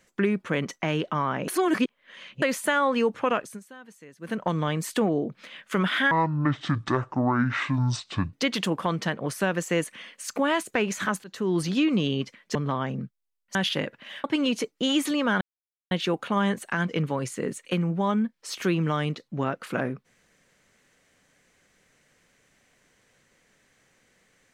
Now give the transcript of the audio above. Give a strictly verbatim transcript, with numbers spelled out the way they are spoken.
Blueprint A I. So sell your products and services with an online store. From hand-knitted decorations to digital content or services, Squarespace has the tools you need to online ownership, helping you to easily manage your clients and invoices in one streamlined workflow.